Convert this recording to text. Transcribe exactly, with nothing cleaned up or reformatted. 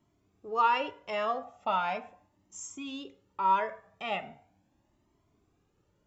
Y L five C R M.